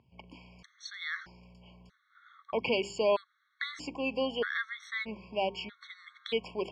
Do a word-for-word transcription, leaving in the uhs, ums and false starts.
So yeah. Okay, so basically those are everything that you can get with